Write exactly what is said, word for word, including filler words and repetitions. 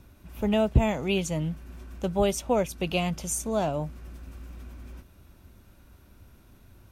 For no apparent reason, the boy's horse began to slow.